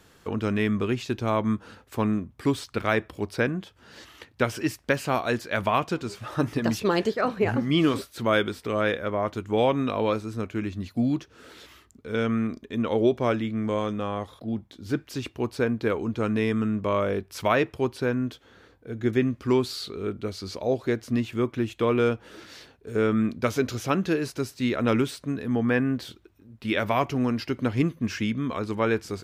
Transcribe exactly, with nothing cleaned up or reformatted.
Unternehmen berichtet haben von plus drei Prozent. Das ist besser als erwartet. Es waren nämlich das meinte ich auch, ja. minus zwei bis drei erwartet worden, aber es ist natürlich nicht gut. Ähm, in Europa liegen wir nach gut siebzig Prozent der Unternehmen bei zwei Prozent Gewinn plus. Das ist auch jetzt nicht wirklich dolle. Ähm, das Interessante ist, dass die Analysten im Moment die Erwartungen ein Stück nach hinten schieben, also weil jetzt das